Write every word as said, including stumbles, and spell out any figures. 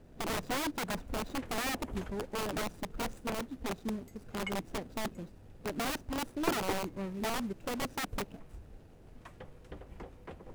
It also offers pressure for other people, or it will suppress the agitation which is causing such outbursts. It must pass the alarm or resolve the troublesome crickets.